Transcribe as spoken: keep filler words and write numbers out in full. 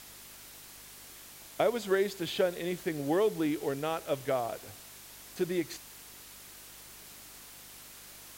I was raised to shun anything worldly or not of God. To the extent